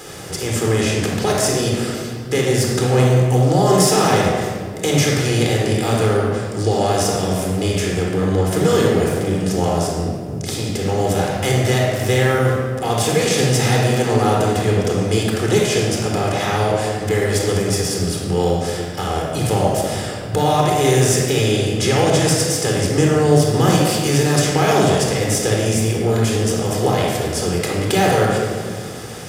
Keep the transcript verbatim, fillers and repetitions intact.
information complexity that is going alongside entropy and the other laws of nature that we're more familiar with, Newton's laws and heat and all of that, and that their observations have even allowed them to be able to make predictions about how various living systems will uh, evolve. Bob is a geologist, studies minerals. Mike is an astrobiologist and studies the origins of life, and so they come together